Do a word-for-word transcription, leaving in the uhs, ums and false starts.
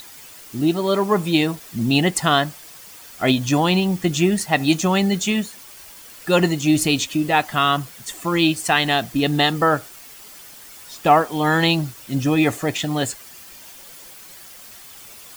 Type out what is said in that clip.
Leave a little review. It'd mean a ton. Are you joining the Juice? Have you joined the Juice? Go to the juice h q dot com. It's free. Sign up. Be a member. Start learning. Enjoy your frictionless